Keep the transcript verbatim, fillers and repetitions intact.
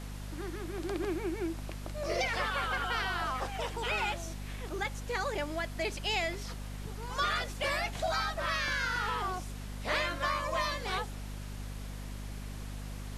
This? Let's tell him what this is. Monster Clubhouse!